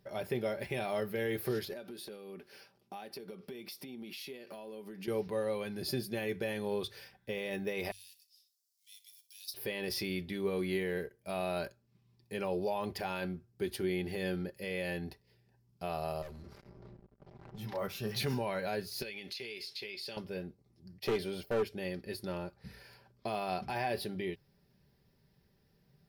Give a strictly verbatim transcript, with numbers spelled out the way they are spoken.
I think our yeah our very first episode, I took a big steamy shit all over Joe Burrow and the Cincinnati Bengals, and they had maybe the best fantasy duo year uh, in a long time between him and um, Jamar Chase. Jamar, I was saying Chase, Chase something. Chase was his first name. It's not. Uh, I had some beers.